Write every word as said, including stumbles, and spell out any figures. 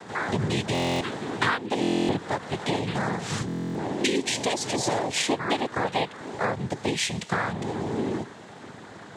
Needs test results should be recorded on the patient card.